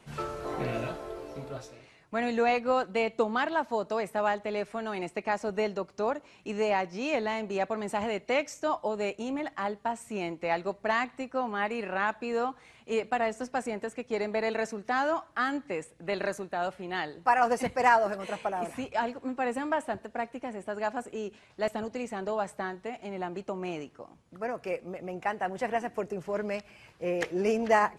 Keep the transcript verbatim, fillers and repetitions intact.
Un placer. Bueno, y luego de tomar la foto, esta va al teléfono, en este caso del doctor, y de allí él la envía por mensaje de texto o de email al paciente. Algo práctico, Mari, rápido, eh, para estos pacientes que quieren ver el resultado antes del resultado final. Para los desesperados, en otras palabras. Sí, algo, me parecen bastante prácticas estas gafas y la están utilizando bastante en el ámbito médico. Bueno, que me, me encanta. Muchas gracias por tu informe, eh, Linda.